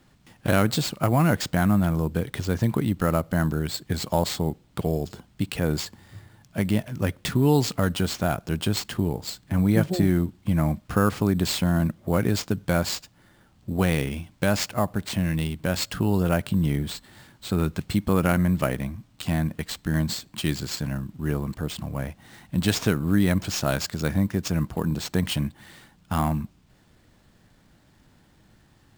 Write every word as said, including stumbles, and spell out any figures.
I would just, I want to expand on that a little bit, because I think what you brought up, Amber, is, is also gold, because again, like tools are just that. They're just tools. And we have mm-hmm. to, you know, prayerfully discern what is the best way, best opportunity, best tool that I can use so that the people that I'm inviting can experience Jesus in a real and personal way. And just to re-emphasize, because I think it's an important distinction, um,